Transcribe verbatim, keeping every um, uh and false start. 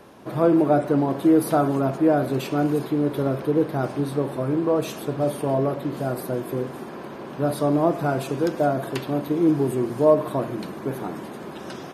های مقدماتی سرمربی ارزشمند تیم تراکتور تبریز را خواهیم داشت. سپس سوالاتی که از طریق رسانه‌ها طرح شده در خدمت این بزرگوار خواهیم بفرمایید.